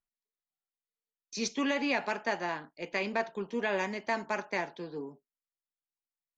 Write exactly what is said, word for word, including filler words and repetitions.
Txistulari aparta da, eta hainbat kultura lanetan parte hartu du.